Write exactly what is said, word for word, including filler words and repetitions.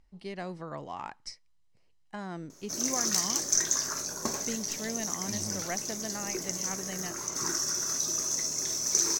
get over a lot. Um, if you are not being true and honest the rest of the night, then how do they know?